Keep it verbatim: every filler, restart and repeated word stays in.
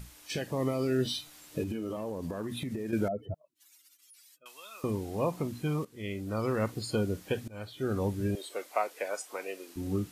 check on others, and do it all on barbecue data dot com. Hello, welcome to another episode of Pitmaster, an Old Green Respect podcast. My name is Luke